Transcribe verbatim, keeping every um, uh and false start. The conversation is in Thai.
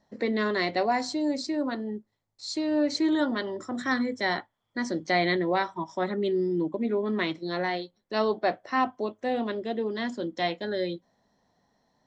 เป็นแนวไหนแต่ว่าชื่อชื่อมันชื่อชื่อเรื่องมันค่อนข้างที่จะน่าสนใจนะหนูว่าหอคอยทมิฬหนูก็ไม่รู้มันหมายถึงอะไรเราแบบภาพโปสเตอร์มันก็ดูน่าสนใจก็เลย